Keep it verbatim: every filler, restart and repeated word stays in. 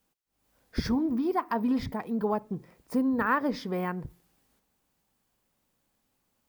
Schon wieder Awilschka in Garten, zehn Jahre schweren.